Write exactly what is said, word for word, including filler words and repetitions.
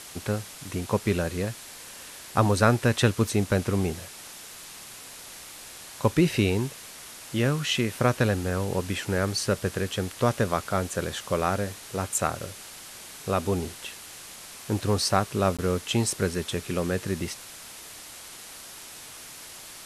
din copilărie, amuzantă cel puțin pentru mine. Copii fiind, eu și fratele meu obișnuiam să petrecem toate vacanțele școlare la țară, la bunici, într-un sat la vreo cincisprezece kilometri distanță.